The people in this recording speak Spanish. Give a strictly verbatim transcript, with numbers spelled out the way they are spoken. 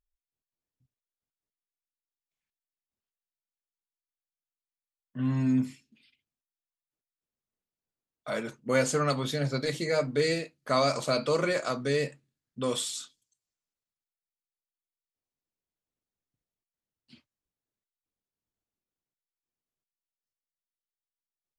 Mm, a ver, voy a hacer una posición estratégica. B, caba- o sea, torre a B dos.